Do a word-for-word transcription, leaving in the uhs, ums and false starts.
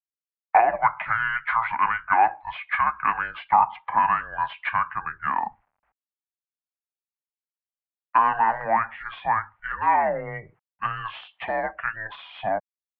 all the creatures, and he got this chick, and he starts petting this chicken again. And I'm like, he's like, you know, he's talking so